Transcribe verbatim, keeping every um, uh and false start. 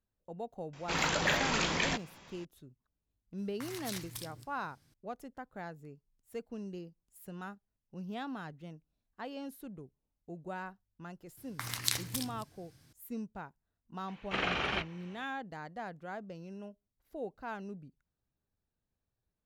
Oboko Boa Dennis Ketu. Mbeyin na mbesiafo a wote takraze, sekunde, sima, ohiama adwen, ayensudo, ogwa, mankesim, ejumako, simpa, mampono nyina dada driver yin no fo car no bi.